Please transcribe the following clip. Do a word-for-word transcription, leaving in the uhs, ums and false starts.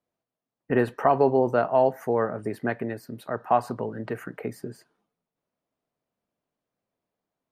It is probable that all four of these mechanisms are possible in different cases.